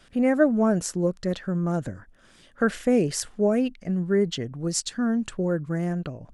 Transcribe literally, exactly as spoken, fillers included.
He never once looked at her mother. Her face, white and rigid, was turned toward Randall.